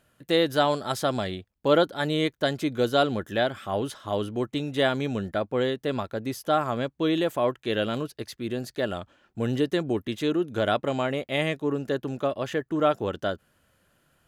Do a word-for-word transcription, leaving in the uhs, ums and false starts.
तें जावन आसा माई, परत आनी एक तांची गजाल म्हटल्यार हावज हावज बोटींग जें आमी म्हणटा पळय तें म्हाका दिसता हांवें पयले फावट केरलानूच एक्सपिरियन्स केलां, म्हणजे ते बोटीचेरूच घरा प्रमाणें एहे करून ते तुमकां अशे टुराक व्हरतात.